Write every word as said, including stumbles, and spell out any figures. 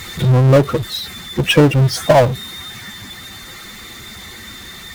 Among locals, the children's fall.